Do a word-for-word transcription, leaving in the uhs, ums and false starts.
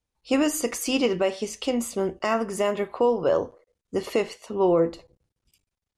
He was succeeded by his kinsman Alexander Colville, the fifth Lord.